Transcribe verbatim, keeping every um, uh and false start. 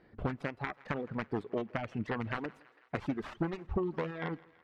points on top, kind of looking like those old-fashioned German helmets. I see the swimming pool there,